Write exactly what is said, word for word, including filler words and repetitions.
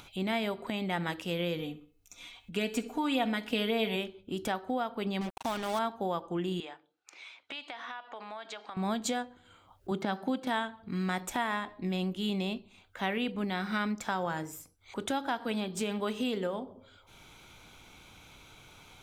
inayokwenda Makerere. Geti kuu ya Makerere itakuwa kwenye mkono wako wa kulia. Pita hapo moja kwa moja, utakuta mataa mengine karibu na Ham Towers. Kutoka kwenye jengo hilo,